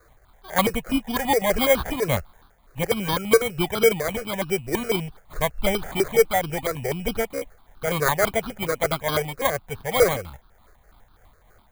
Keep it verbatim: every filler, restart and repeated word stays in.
আমি তো কি করবো মাথায় আসছিল না। যখন নন্দনের দোকানের মালিক আমাকে বললেন সপ্তাহের শেষে তার দোকান বন্ধ থাকে, কারণ আমার কাছে কেনাকাটা করার মতো আজকে সময় হয় না।